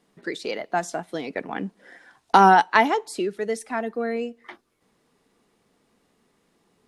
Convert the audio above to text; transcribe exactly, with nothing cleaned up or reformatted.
appreciate it. That's definitely a good one. Uh, I had two for this category.